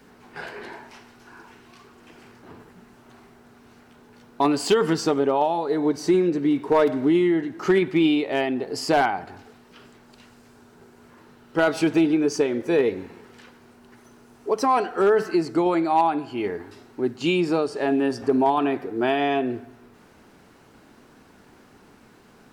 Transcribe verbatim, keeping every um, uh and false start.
On the surface of it all, it would seem to be quite weird, creepy, and sad. Perhaps you're thinking the same thing. What on earth is going on here with Jesus and this demonic man?